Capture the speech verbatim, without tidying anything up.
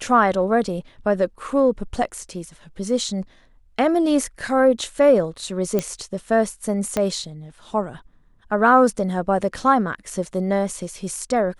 Tried already by the cruel perplexities of her position, Emily's courage failed to resist the first sensation of horror, aroused in her by the climax of the nurse's hysterical